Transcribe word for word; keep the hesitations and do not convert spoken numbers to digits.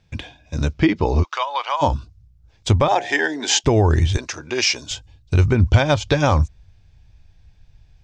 and the people who call it home. It's about hearing the stories and traditions that have been passed down